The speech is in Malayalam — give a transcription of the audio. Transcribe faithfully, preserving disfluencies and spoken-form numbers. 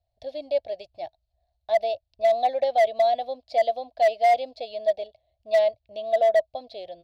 ധുവിന്റെ പ്രതിജ്ഞ. അതെ, ഞങ്ങളുടെ വരുമാനവും ചെലവും കൈകാര്യം ചെയ്യുന്നതിൽ ഞാൻ നിങ്ങളോടൊപ്പം ചേരുന്നു.